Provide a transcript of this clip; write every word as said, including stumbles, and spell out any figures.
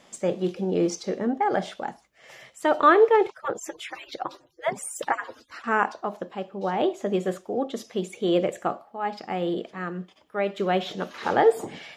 that you can use to embellish with. So I'm going to concentrate on this uh, part of the paperweight. So there's this gorgeous piece here that's got quite a um, graduation of colours.